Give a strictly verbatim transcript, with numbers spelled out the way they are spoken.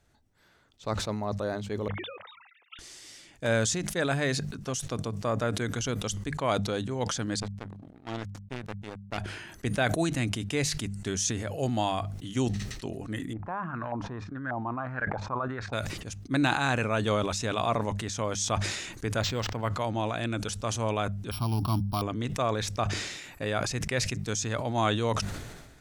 Saksan maata ja ensi viikolla. Sitten vielä hei, tosta, tota, täytyy kysyä tuosta pika-aitojen juoksemisesta. Mainittiin, että pitää kuitenkin keskittyä siihen omaan juttuun. Niin, niin tämähän on siis nimenomaan näin herkässä lajissa, jos mennään äärirajoilla siellä arvokisoissa, pitäisi juosta vaikka omalla ennätystasolla, että jos haluaa kamppailla mitalista ja sitten keskittyä siihen omaan juoksuun.